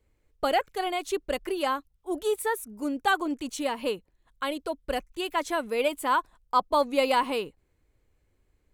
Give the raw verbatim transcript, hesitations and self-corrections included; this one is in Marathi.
परत करण्याची प्रक्रिया उगीचच गुंतागुंतीची आहे आणि तो प्रत्येकाच्या वेळेचा अपव्यय आहे.